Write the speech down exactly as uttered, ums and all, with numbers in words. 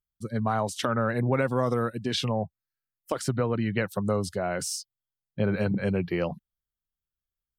and Miles Turner and whatever other additional flexibility you get from those guys in, in, in a deal.